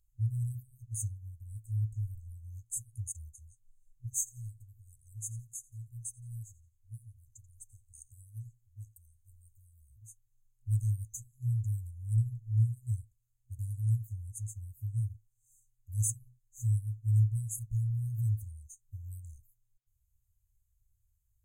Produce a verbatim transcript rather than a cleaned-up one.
Listen, share, and embrace the power of influence in your life.